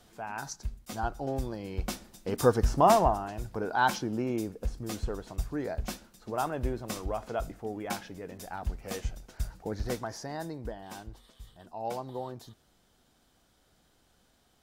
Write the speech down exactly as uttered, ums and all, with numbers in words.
Fast, not only a perfect smile line, but it actually leave a smooth surface on the free edge. So what I'm going to do is I'm going to rough it up before we actually get into application. I'm going to take my sanding band, and all I'm going to